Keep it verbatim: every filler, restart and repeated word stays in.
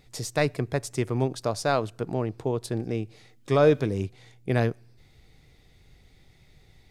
to stay competitive amongst ourselves, but more importantly, globally, you know,